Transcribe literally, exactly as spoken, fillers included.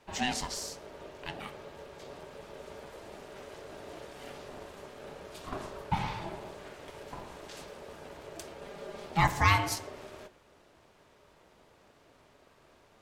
Jesus. Amen. Dear friends,